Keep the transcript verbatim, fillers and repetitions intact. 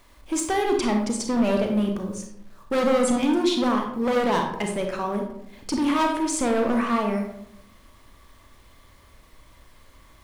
His third attempt is to be made at Naples, where there is an English yacht laid up, as they call it, to be had for sale or hire.